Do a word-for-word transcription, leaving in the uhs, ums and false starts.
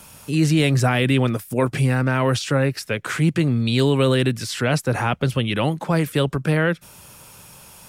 easy anxiety when the four p.m. hour strikes, the creeping meal-related distress that happens when you don't quite feel prepared.